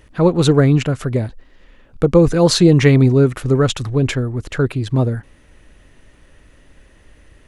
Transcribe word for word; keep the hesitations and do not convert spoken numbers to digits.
How it was arranged, I forget, but both Elsie and Jamie lived for the rest of the winter with Turkey's mother.